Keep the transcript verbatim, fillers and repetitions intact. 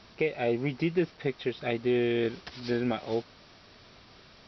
Okay, I redid these pictures. I did, this is my old